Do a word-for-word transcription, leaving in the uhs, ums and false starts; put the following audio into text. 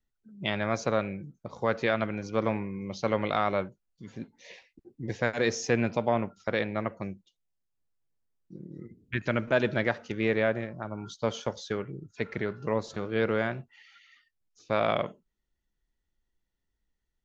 يعني مثلا اخواتي انا بالنسبه لهم مثلهم الاعلى، بفرق السن طبعا، وبفرق ان انا كنت بيتنبأ لي بنجاح كبير يعني على المستوى الشخصي والفكري والدراسي وغيره يعني. ف